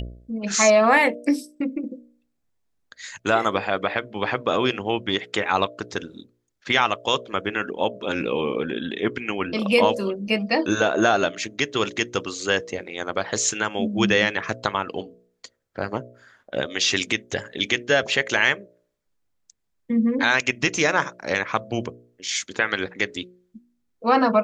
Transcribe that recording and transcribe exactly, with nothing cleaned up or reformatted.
ماشي. حيوان. لا انا بحب بحبه بحب قوي ان هو بيحكي علاقة ال... في علاقات ما بين الاب ال... ال... الابن الجد والاب. والجدة. لا لا لا، مش الجد والجدة بالذات، يعني انا بحس انها موجودة مم. يعني حتى مع الام. فاهمة؟ آه، مش الجدة، الجدة بشكل عام. مهم. انا جدتي انا يعني حبوبة، مش بتعمل الحاجات دي. وانا